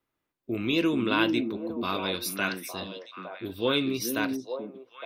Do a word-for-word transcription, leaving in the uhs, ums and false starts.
V miru mladi pokopavajo starce, v vojni starce.